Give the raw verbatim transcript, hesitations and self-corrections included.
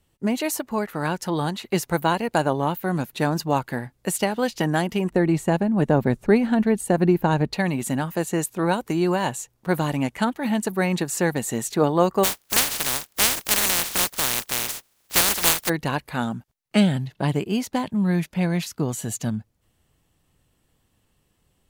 Major support for Out to Lunch is provided by the law firm of Jones Walker, established in nineteen thirty-seven with over three hundred seventy-five attorneys in offices throughout the U S, providing a comprehensive range of services to a local jones walker dot com, and by the East Baton Rouge Parish School System.